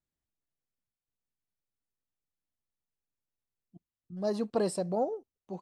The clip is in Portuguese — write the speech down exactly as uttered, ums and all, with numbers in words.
Mas e o preço é bom?